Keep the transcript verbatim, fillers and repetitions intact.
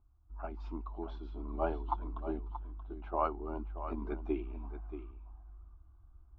Racing courses in Wales include the Tryweryn in the Dee.